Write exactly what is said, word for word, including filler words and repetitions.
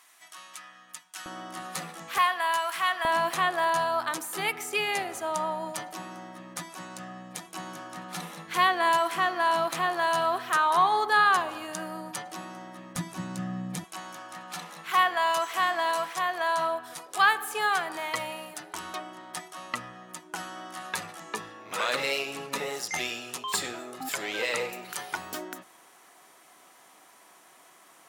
Hello, hello, hello, I'm six years old. Hello, hello, hello, how old are you? Hello, hello, hello, what's your name? My name is B two three A.